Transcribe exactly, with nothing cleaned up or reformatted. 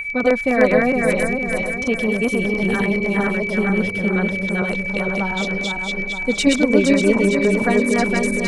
Brother Faraday, taking it easy tonight, and how the king came under the light of flashes. The true believers, the friends, their friends,